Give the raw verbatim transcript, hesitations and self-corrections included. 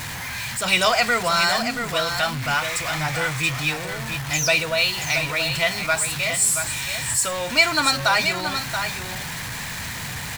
So hello everyone, so hello everyone. Welcome back welcome to another back video. To another video. And by the way, I'm Rayden Vasquez. So meron naman tayo